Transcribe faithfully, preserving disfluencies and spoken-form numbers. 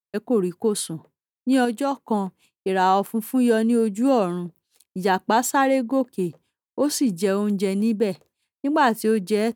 kòríkòsùn. Ní ọjọ́ kan, ìràwọ̀ funfun yọ ní ojú ọ̀run. Ìjàpá sáré gòkè, ó sì jẹ oúnjẹ níbẹ̀. Nígbà tí ó jẹ ẹ́